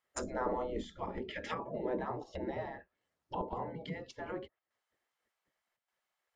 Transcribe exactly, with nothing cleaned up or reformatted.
از نمایشگاه کتاب اومدم خونه، بابام میگه چرا